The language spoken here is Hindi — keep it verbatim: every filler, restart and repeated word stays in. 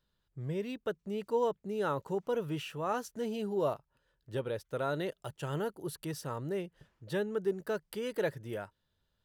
मेरी पत्नी को अपनी आँखों पर विश्वास नहीं हुआ जब रेस्तरां ने अचानक उसके सामने जन्मदिन का केक रख दिया।